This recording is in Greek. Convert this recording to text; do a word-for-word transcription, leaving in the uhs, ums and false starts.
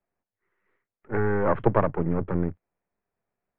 Ε, αυτό παραπονιότανε.